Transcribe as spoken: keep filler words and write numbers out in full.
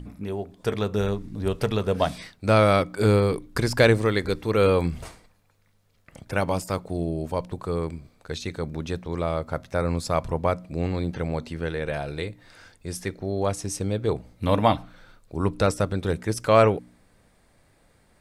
e o târlă de, e o târlă de bani. Da, uh, crezi că are vreo legătură treaba asta cu faptul că, că știi că bugetul la capitală nu s-a aprobat? Unul dintre motivele reale este cu A S S M B-ul. Normal. Cu lupta asta pentru el. Crezi că are